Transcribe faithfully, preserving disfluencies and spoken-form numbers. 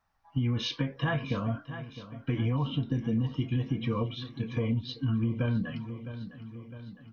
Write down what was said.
He was spectacular, but he also did the nitty-gritty jobs of defence and rebounding.